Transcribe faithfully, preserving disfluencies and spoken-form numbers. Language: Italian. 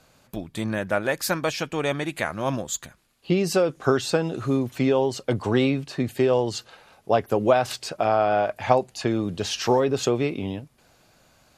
Putin dall'ex ambasciatore americano a Mosca. He's a person who feels aggrieved, who feels like the West uh, helped to destroy the Soviet Union.